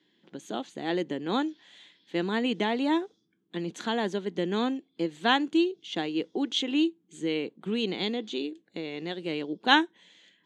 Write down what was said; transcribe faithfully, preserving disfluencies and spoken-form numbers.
בסוף זה היה לדנון, והיא אמרה לי, דליה, אני צריכה לעזוב את דנון, הבנתי שהייעוד שלי זה green energy, אנרגיה ירוקה,